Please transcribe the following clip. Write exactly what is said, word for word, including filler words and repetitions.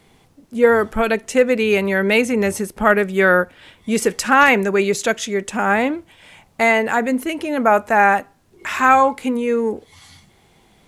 your productivity and your amazingness is part of your use of time, the way you structure your time. And I've been thinking about that. How can you